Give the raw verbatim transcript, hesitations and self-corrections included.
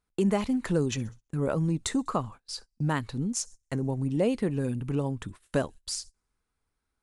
In that enclosure, there were only two cars, Manton's and the one we later learned belonged to Phelps.